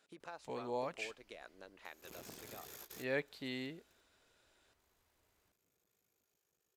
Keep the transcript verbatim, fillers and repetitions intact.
He passed around the port again and handed us the gun. E aqui